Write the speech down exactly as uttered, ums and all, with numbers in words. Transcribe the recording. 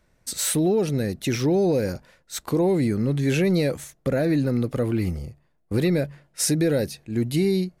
Сложное, тяжелое, с кровью, но движение в правильном направлении. Время собирать людей,